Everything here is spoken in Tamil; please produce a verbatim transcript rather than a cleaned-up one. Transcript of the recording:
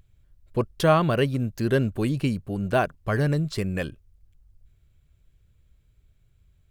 பொற்றா மரையின் திறன்பொய்கை பூந்தார் பழனஞ் சென்னல்